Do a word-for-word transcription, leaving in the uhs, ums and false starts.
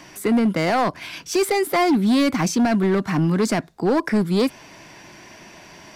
쓰는데요. 씻은 쌀 위에 다시마 물로 밥물을 잡고 그 위에